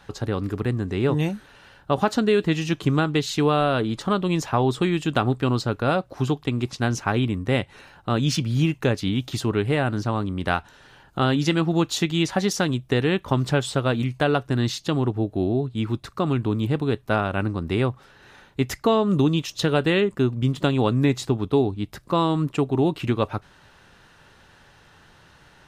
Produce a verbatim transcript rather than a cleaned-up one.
차례 언급을 했는데요. 네. 화천대유 대주주 김만배 씨와 이 천화동인 사 호 소유주 남욱 변호사가 구속된 게 지난 사 일인데 이십이 일까지 기소를 해야 하는 상황입니다. 이재명 후보 측이 사실상 이때를 검찰 수사가 일단락되는 시점으로 보고 이후 특검을 논의해보겠다라는 건데요. 이 특검 논의 주체가 될 그 민주당의 원내 지도부도 이 특검 쪽으로 기류가 바...